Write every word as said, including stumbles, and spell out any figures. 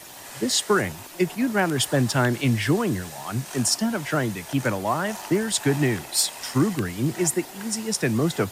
This spring, if you'd rather spend time enjoying your lawn instead of trying to keep it alive, there's good news. TruGreen is the easiest and most affordable